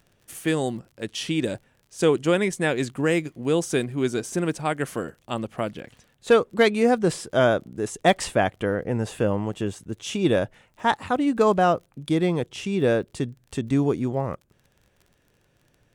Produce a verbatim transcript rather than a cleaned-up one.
film a cheetah. So joining us now is Greg Wilson, who is a cinematographer on the project. So, Greg, you have this uh, this X factor in this film, which is the cheetah. How, how do you go about getting a cheetah to, to do what you want?